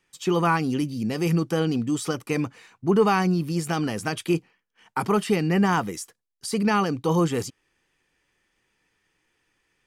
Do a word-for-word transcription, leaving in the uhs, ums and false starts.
zčilování lidí nevyhnutelným důsledkem budování významné značky a proč je nenávist signálem toho, že